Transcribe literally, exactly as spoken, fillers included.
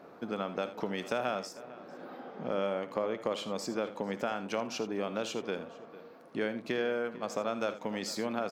میدونم در کمیته هست، کار کارشناسی در کمیته انجام شده یا نشده، یا اینکه مثلا در کمیسیون هست